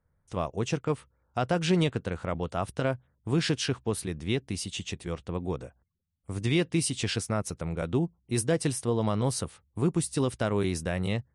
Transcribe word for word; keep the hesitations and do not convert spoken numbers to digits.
очерков, а также некоторых работ автора, вышедших после две тысячи четвёртого года. В две тысячи шестнадцатом году издательство Ломоносов выпустило второе издание